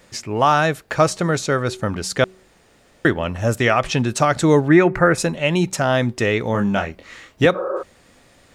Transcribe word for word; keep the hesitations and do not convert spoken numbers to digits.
Live customer service from Discover. Everyone has the option to talk to a real person anytime, day or night. Yep.